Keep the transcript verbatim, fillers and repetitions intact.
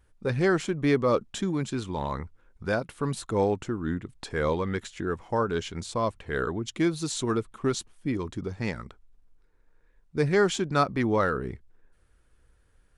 The hair should be about two inches long, that from skull to root of tail a mixture of hardish and soft hair which gives a sort of crisp feel to the hand. The hair should not be wiry.